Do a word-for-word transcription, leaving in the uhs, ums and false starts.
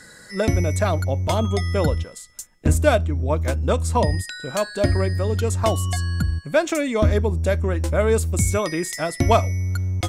live in a town or bond with villagers. Instead, you work at Nook's homes to help decorate villagers' houses. Eventually, you are able to decorate various facilities as well.